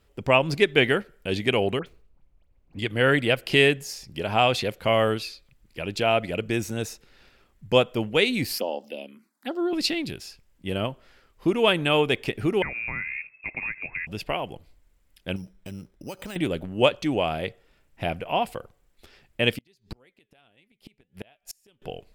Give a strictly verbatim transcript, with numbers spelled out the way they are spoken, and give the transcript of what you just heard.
The problems get bigger as you get older. You get married, you have kids, you get a house, you have cars, you got a job, you got a business. But the way you solve them never really changes. You know, who do I know that can, who do I this problem? And and what can I do? Like, what do I have to offer? And if you just break it down, if you keep it that simple,